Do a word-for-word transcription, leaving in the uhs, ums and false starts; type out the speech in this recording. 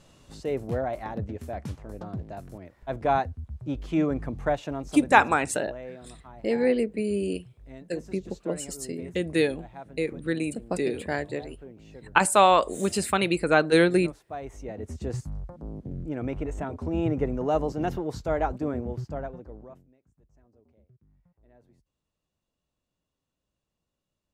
save where I added the effect and turn it on at that point. I've got E Q and compression on some Keep of that mindset. It really be the people closest to you. It do. It really it's a fucking do. Tragedy. I saw, which is funny because I literally no spice yet. It's just, you know, making it sound clean and getting the levels, and that's what we'll start out doing. We'll start out with like a rough mix.